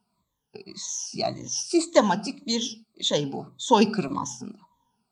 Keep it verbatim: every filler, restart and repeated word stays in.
Yani sistematik bir şey bu, soykırım aslında.